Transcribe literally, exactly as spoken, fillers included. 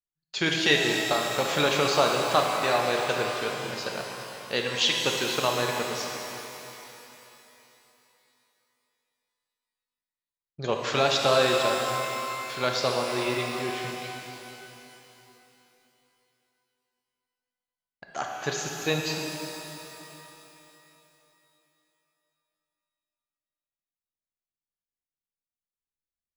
Türkiye'deyim kanka. Flash olsaydım tak diye Amerika'da bitiyordum mesela. Elimi şıklatıyorsun, Amerika'dasın. Yok, Flash daha heyecanlı. Flash zamanında yeri gidiyor çünkü. Doctor Strange.